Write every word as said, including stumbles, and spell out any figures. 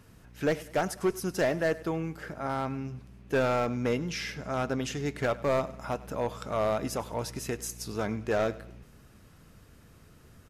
Vielleicht ganz kurz nur zur Einleitung. Ähm, der Mensch, äh, der menschliche Körper hat auch, äh, ist auch ausgesetzt sozusagen der